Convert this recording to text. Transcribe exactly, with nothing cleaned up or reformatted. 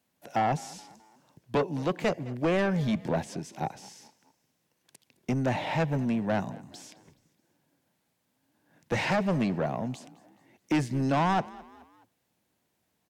us, but look at where he blesses us. In the heavenly realms. The heavenly realms is not